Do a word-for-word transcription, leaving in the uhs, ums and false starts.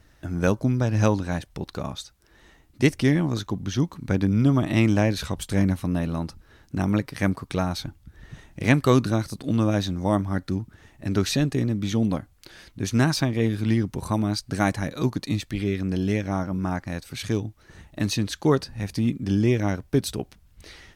En welkom bij de Heldenreis podcast. Dit keer was ik op bezoek bij de nummer één leiderschapstrainer van Nederland, namelijk Remco Klaassen. Remco draagt het onderwijs een warm hart toe en docenten in het bijzonder. Dus naast zijn reguliere programma's draait hij ook het inspirerende Leraren maken het verschil. En sinds kort heeft hij de Leraren Pitstop.